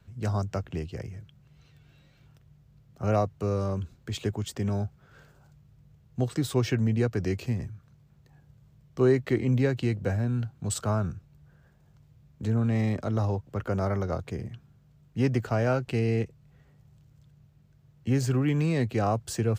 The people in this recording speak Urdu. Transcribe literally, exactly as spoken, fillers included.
یہاں تک لے کے آئی ہے۔ اگر آپ پچھلے کچھ دنوں مختلف سوشل میڈیا پہ دیکھیں تو ایک انڈیا کی ایک بہن مسکان، جنہوں نے اللہ اکبر کا نعرہ لگا کے یہ دکھایا کہ یہ ضروری نہیں ہے کہ آپ صرف